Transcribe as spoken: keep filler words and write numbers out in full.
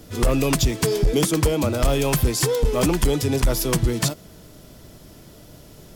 Random chick, me some bear man, I iron face. Random twenty in his castle bridge.